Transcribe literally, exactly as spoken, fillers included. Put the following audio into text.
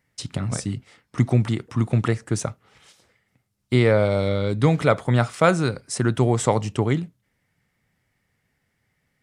Hein, ouais. C'est plus, compli- plus complexe que ça. Et euh, donc, la première phase, c'est le taureau sort du tauril.